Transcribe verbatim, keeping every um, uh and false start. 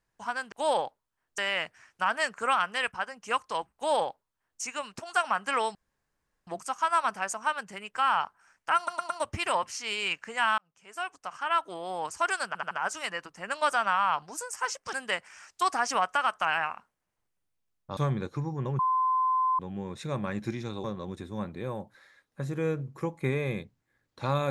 하는데고 이제 나는 그런 안내를 받은 기억도 없고 지금 통장 만들러 온 목적 하나만 달성하면 되니까 딴 거 필요 없이 그냥 개설부터 하라고 서류는 나, 나중에 내도 되는 거잖아. 무슨 사십 분인데 또 다시 왔다 갔다 야. 아, 죄송합니다. 그 부분 너무 너무 시간 많이 들이셔서 너무 죄송한데요. 사실은 그렇게 다